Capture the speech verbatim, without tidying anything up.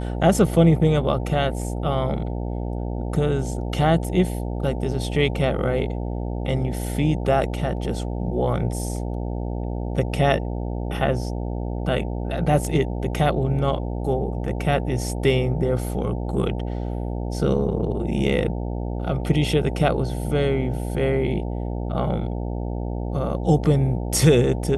That's a funny thing about cats, um, because cats, if like there's a stray cat, right, and you feed that cat just once, the cat has like that's it. The cat will not go. The cat is staying there for good. So yeah, I'm pretty sure the cat was very, very um uh, open to to